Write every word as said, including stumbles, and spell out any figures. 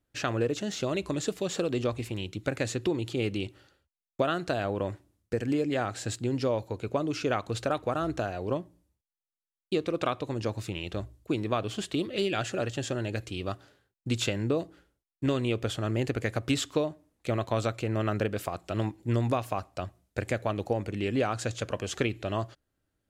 lasciamo le recensioni come se fossero dei giochi finiti, perché se tu mi chiedi quaranta euro per l'early access di un gioco che quando uscirà costerà quaranta euro, io te lo tratto come gioco finito. Quindi vado su Steam e gli lascio la recensione negativa, dicendo, non io personalmente, perché capisco che è una cosa che non andrebbe fatta, non, non va fatta, perché quando compri l'early access c'è proprio scritto, no?